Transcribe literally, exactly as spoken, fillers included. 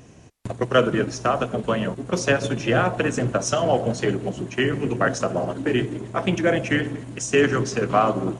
A Procuradoria do Estado acompanha o processo de apresentação ao Conselho Consultivo do Parque Estadual Mato Peri, a fim de garantir que seja observado